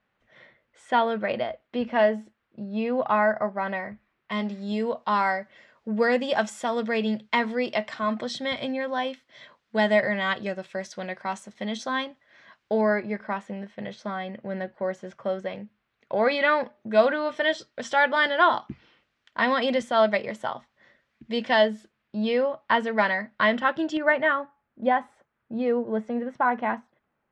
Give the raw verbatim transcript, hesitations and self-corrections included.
Celebrate it, because you are a runner and you are worthy of celebrating every accomplishment in your life, whether or not you're the first one to cross the finish line, or you're crossing the finish line when the course is closing, or you don't go to a finish a start line at all. I want you to celebrate yourself, because you, as a runner, I'm talking to you right now. Yes, you listening to this podcast.